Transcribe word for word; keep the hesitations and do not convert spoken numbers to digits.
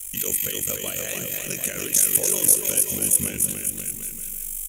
Of paper by hand, the carriage follows that movement.